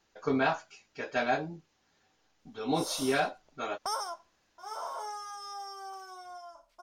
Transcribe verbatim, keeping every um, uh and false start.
comarque catalane de Montsià dans la